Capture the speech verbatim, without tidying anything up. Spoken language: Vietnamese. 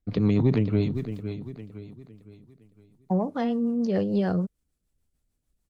Cho mì whipping cream. Ủa khoan, giờ giờ